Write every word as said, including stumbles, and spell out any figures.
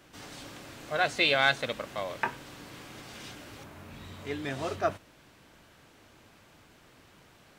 Ahora sí, hazlo, por favor. El mejor café.